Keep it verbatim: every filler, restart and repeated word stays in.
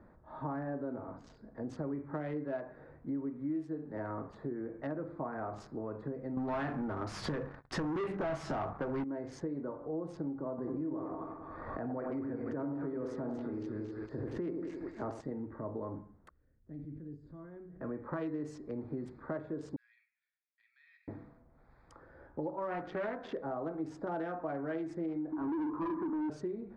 higher than us. And so we pray that you would use it now to edify us, Lord, to enlighten us, to, to lift us up, that we may see the awesome God that you are and what you have done for your Son Jesus to fix our sin problem. Thank you for this time, and we pray this in his precious name. Amen. Well, all right, church, uh, let me start out by raising a little controversy.